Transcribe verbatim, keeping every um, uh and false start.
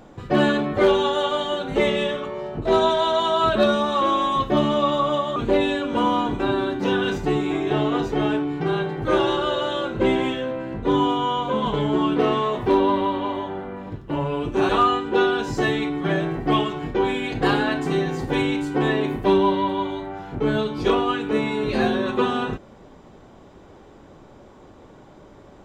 and crown him Lord of all. To him all majesty ascribe, and crown him Lord of all. Oh, that on the sacred throne we at his feet may fall, we'll join the ever